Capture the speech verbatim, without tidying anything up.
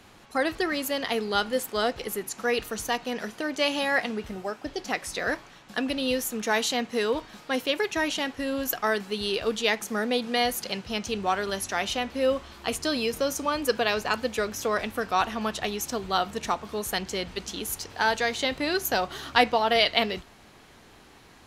Part of the reason I love this look is it's great for second or third day hair and we can work with the texture. I'm going to use some dry shampoo. My favorite dry shampoos are the O G X Mermaid Mist and Pantene Waterless Dry Shampoo. I still use those ones, but I was at the drugstore and forgot how much I used to love the tropical scented Batiste uh, dry shampoo, so I bought it and it